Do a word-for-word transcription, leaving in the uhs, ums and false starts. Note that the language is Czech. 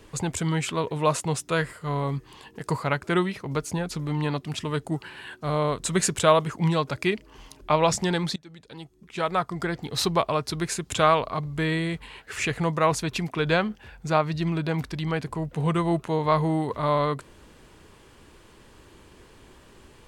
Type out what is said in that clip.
vlastně přemýšlel o vlastnostech jako charakterových obecně, co by mě na tom člověku, co bych si přál, abych uměl taky. A vlastně nemusí to být ani žádná konkrétní osoba, ale co bych si přál, aby všechno bral s větším klidem. Závidím lidem, kteří mají takovou pohodovou povahu,